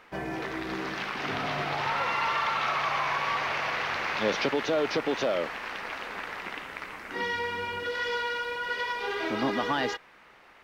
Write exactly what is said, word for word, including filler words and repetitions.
Yes, triple toe, triple toe. Well, not the highest.